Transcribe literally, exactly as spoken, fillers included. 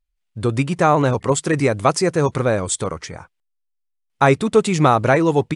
do digitálneho prostredia dvadsiateho prvého storočia. Aj tu totiž má Braillovo